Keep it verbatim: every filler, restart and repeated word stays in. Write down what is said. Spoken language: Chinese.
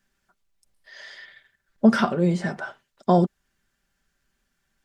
我考虑一下吧。哦。